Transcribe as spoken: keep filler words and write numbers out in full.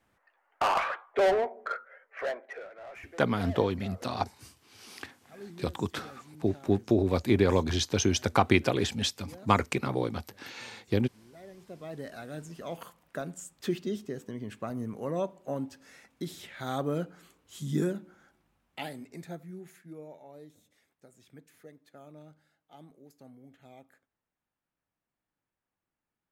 Tämän toimintaa. Jotkut puhuvat ideologisista syistä kapitalismista, markkinavoimat. Ja nyt dabei, der ärgert sich auch ganz tüchtig, der ist nämlich in Spanien im Urlaub und ich habe hier ein Interview für euch, das ich mit Frank Turner am Ostermontag